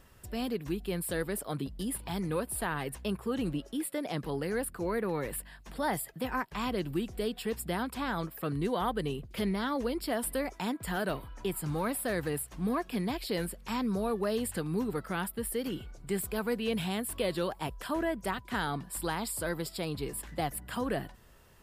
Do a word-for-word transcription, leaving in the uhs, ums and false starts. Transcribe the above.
Expanded weekend service on the east and north sides, including the Eastern and Polaris corridors. Plus, there are added weekday trips downtown from New Albany, Canal, Winchester, and Tuttle. It's more service, more connections, and more ways to move across the city. Discover the enhanced schedule at coda dot com slash service changes. That's Coda.